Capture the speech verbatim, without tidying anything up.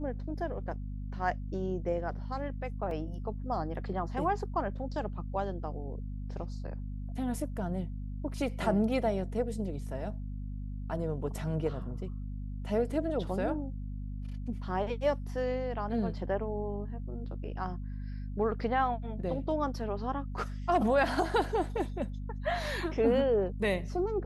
삶을 통째로 그러니까 다 이 내가 살을 뺄 거야 이것뿐만 아니라 그냥 네. 생활 습관을 통째로 바꿔야 된다고 들었어요. 생활 습관을 혹시 단기 네. 다이어트 해보신 적 있어요? 아니면 뭐 장기라든지 다이어트 해본 적 없어요? 저는 다이어트라는 걸 응. 제대로 해본 적이 아 뭘 그냥 네. 똥똥한 채로 살았고 아 뭐야? 그 네. 수능